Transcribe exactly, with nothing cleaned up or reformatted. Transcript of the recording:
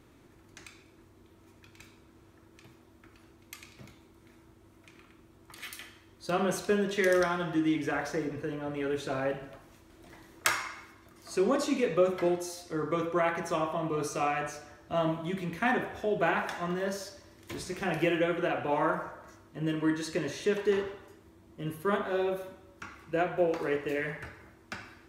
So I'm going to spin the chair around and do the exact same thing on the other side. So once you get both bolts or both brackets off on both sides, um, you can kind of pull back on this just to kind of get it over that bar, and then we're just going to shift it in front of that bolt right there,